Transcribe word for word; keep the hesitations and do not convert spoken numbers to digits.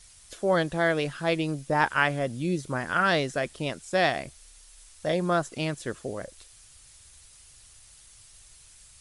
for entirely hiding that I had used my eyes, I can't say. They must answer for it.